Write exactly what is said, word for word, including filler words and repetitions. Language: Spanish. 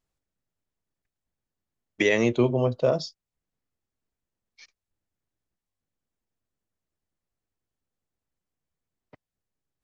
Bien, ¿y tú cómo estás?